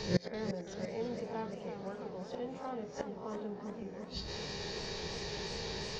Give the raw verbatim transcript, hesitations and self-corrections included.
Experiments are aiming to fabricate workable spintronics and quantum computers.